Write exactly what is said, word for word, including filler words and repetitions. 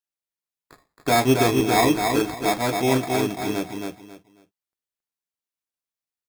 Darüber hinaus ist Aragon ein